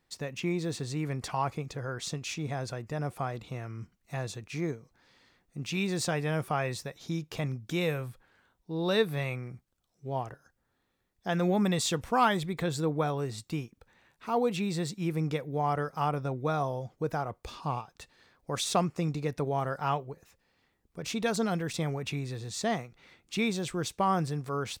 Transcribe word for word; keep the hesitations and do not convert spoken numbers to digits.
that Jesus is even talking to her since she has identified him as a Jew. And Jesus identifies that he can give living water. And the woman is surprised because the well is deep. How would Jesus even get water out of the well without a pot or something to get the water out with? But she doesn't understand what Jesus is saying. Jesus responds in verse